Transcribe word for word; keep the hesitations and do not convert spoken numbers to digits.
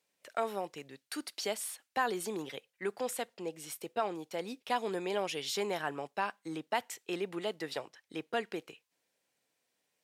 inventé de toutes pièces par les immigrés. Le concept n'existait pas en Italie car on ne mélangeait généralement pas les pâtes et les boulettes de viande, les polpette.